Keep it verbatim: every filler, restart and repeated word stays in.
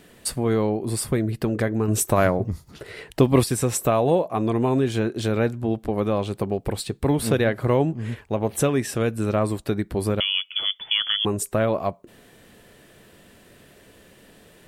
svojou, so svojím hitom Gangnam Style. To proste sa stalo a normálne, že, že Red Bull povedal, že to bol proste prúser jak hrom, mm-hmm. lebo celý svet zrazu vtedy pozeral Gangnam Style a